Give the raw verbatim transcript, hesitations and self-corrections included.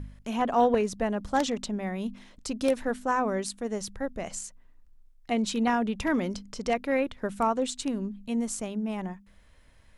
It had always been a pleasure to Mary to give her flowers for this purpose, and she now determined to decorate her father's tomb in the same manner.